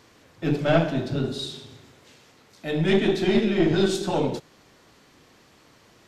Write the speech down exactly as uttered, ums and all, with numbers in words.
Ett märkligt hus. En mycket tydlig hustomt.